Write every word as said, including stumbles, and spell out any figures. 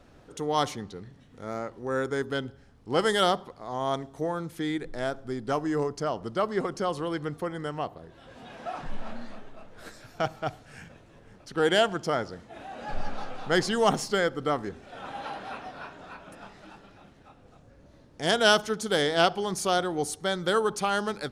to Washington, uh, where they've been living it up on corn feed at the W Hotel. The W Hotel's really been putting them up. It's great advertising. Makes you want to stay at the W. And after today, Apple Insider will spend their retirement at